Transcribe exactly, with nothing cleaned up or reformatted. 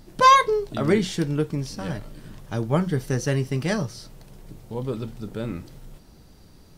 Pardon? You I really shouldn't look inside. Yeah. I wonder if there's anything else. What about the, the bin?